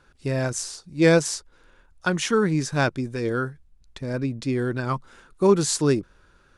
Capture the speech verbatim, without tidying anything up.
Yes, yes, I'm sure he's happy there. Daddy dear, now go to sleep.